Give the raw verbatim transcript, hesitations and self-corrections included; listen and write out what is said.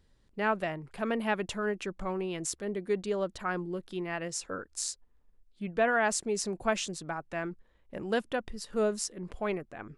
Now then, come and have a turn at your pony and spend a good deal of time looking at his hurts. You'd better ask me some questions about them, and lift up his hooves and point at them.